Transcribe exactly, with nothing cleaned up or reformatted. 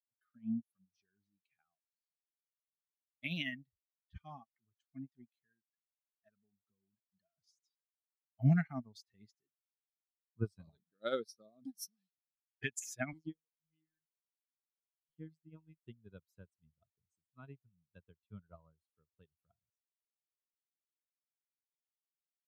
cream from Jersey cows, and topped with twenty-three karat edible gold dust. I wonder how those tasted. Listen, gross, honestly. It sounds weird. Here's the only thing that upsets me about this. It's not even that they're two hundred dollars for a plate of fries.